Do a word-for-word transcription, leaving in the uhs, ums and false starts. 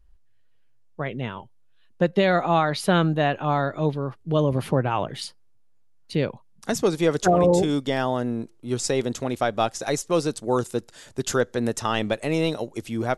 right now. But there are some that are over, well over four dollars too. I suppose if you have a twenty-two so, gallon, you're saving twenty-five bucks. I suppose it's worth it, the trip and the time. But anything, if you have